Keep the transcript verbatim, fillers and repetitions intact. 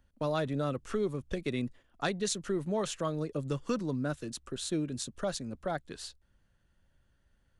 While I do not approve of picketing, I disapprove more strongly of the hoodlum methods pursued in suppressing the practice.